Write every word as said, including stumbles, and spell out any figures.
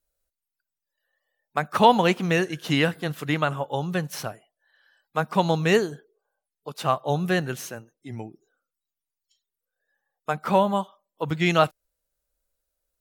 Man kommer ikke med i kirken, fordi man har omvendt sig. Man kommer med og tager omvendelsen imod. Man kommer og begynder at